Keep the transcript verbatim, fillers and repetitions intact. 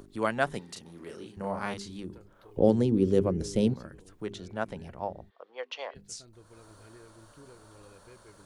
You are nothing to me, really, nor I to you. Only we live on the same earth, which is nothing at all, a mere chance.